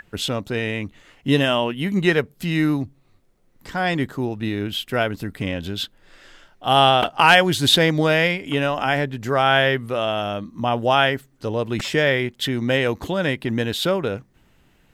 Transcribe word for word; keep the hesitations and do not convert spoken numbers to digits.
or something, you know, you can get a few kind of cool views driving through Kansas. Uh, I was the same way. You know, I had to drive uh, my wife, the lovely Shay, to Mayo Clinic in Minnesota